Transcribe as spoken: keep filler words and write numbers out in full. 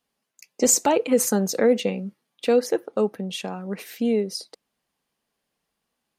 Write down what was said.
Despite his son's urging, Joseph Openshaw refused.